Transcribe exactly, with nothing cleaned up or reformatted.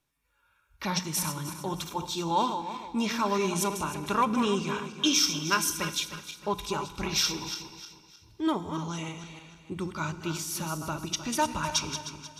Každé sa len odfotilo, nechalo jej zo pár drobných a išlo naspäť, odkiaľ prišlo. No ale dukáty sa babičke zapáčili.